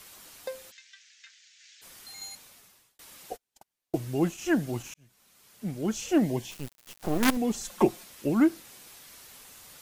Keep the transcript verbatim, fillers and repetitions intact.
もしもし、もしもし、聞こえますか？あれ？